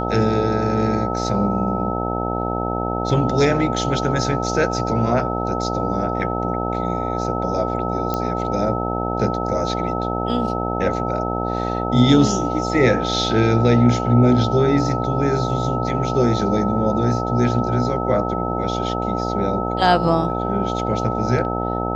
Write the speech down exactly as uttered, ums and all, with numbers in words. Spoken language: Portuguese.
uh, que são, são polémicos, mas também são interessantes e estão lá. Portanto, estão lá é porque essa palavra de Deus é a verdade, portanto, o que está lá escrito hum. é a verdade. E eu, se quiseres, uh, leio os primeiros dois e tu lês os últimos dois. Eu leio do um ao dois e tu lês do três ao quatro. Achas que isso é algo que tá bom. estás disposta a fazer?